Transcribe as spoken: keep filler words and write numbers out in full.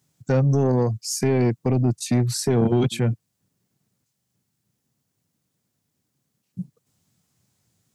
Tentando ser produtivo, ser útil.